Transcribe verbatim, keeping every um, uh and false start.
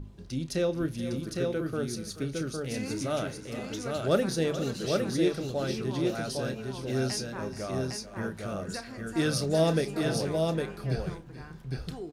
Detailed review of the cryptocurrency's features and design. And design. One example of one Sharia-compliant digital asset is, oh God, is here it comes, Islamic Islamic coin.